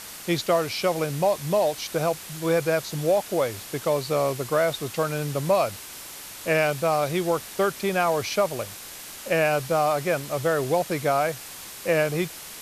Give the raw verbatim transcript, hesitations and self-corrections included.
he started shoveling mulch to help. We had to have some walkways because uh, the grass was turning into mud. And uh, he worked thirteen hours shoveling. And uh, again, a very wealthy guy. And he